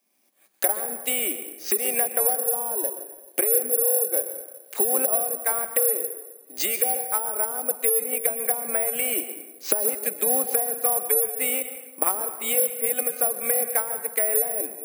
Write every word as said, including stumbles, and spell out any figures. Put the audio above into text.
क्रांति, श्री नटवरलाल, प्रेम रोग, फूल और कांटे, जिगर आ राम तेरी गंगा मैली सहित दू सौ सौ बेसी भारतीय फिल्म सब में काज कैलनि।